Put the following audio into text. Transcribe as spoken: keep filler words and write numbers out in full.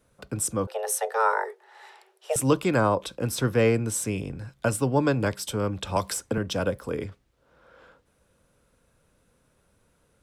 and smoking a cigar. He's looking out and surveying the scene as the woman next to him talks energetically.